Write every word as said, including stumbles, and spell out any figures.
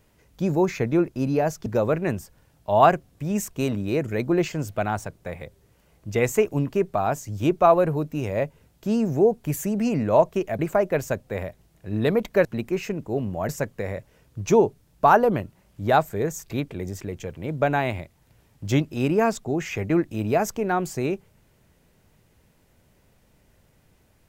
कि वो scheduled areas की गवर्नेंस और पीस के लिए रेगुलेशंस बना सकते हैं। जैसे उनके पास ये पावर होती है कि वो किसी भी लॉ के एप्लीफाई कर सकते हैं, लिमिट कर एप्लीकेशन को मोड़ सकते हैं जो पार्लियामेंट या फिर स्टेट लेजिस्लेचर ने बनाए हैं। जिन एरियाज को शेड्यूल्ड एरियाज के नाम से